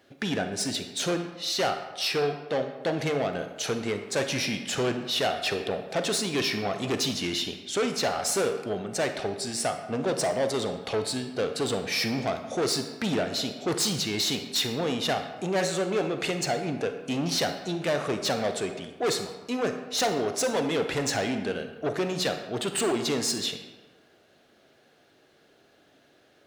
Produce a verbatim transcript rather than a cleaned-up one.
必然的事情，春夏秋冬，冬天完了，春天再继续春夏秋冬，它就是一个循环，一个季节性。所以假设我们在投资上能够找到这种投资的这种循环，或是必然性或季节性，请问一下，应该是说你有没有偏财运的影响，应该会降到最低。为什么？因为像我这么没有偏财运的人，我跟你讲，我就做一件事情。